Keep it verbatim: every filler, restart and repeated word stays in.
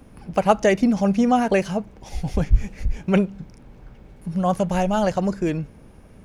ประทับใจที่นอนพี่มากเลยครับมันนอนสบายมากเลยครับเมื่อคืน